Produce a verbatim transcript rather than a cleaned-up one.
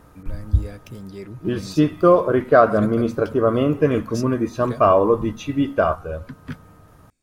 Il sito ricade amministrativamente nel comune di San Paolo di Civitate.